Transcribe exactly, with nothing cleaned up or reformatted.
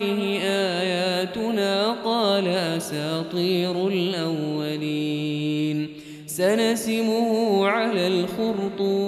آياتنا قال أساطير الأولين سنسمه على الخرطوم